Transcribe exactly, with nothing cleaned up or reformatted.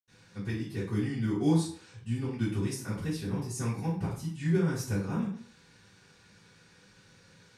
Un pays qui a connu une hausse du nombre de touristes impressionnante et c'est en grande partie dû à Instagram.